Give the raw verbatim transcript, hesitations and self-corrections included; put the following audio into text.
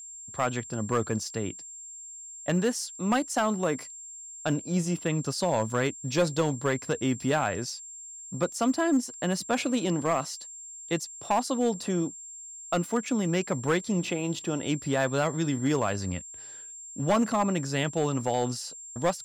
project in a broken state. And this might sound like an easy thing to solve, right? Just don't break the A P Is. But sometimes, and especially in Rust, it's possible to unfortunately make a breaking change to an A P I without really realizing it. One common example involves Rust